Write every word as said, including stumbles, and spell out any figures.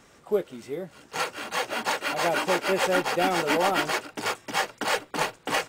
quickies here. I got to take this edge down to the line.